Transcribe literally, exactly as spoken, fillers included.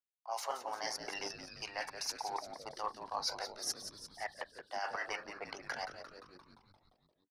often known as Billy, he left school without prospects and dabbled in petty crime.